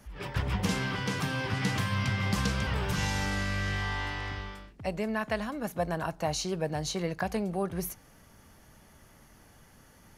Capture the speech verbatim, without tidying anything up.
قدام نعطي الهم بس بدنا نقطع شيء، بدنا نشيل الكاتنج بورد بس